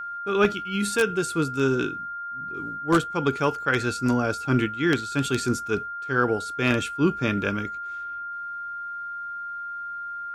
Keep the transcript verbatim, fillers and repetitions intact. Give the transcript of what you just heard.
But like you said, this was the, the worst public health crisis in the last hundred years, essentially since the terrible Spanish flu pandemic.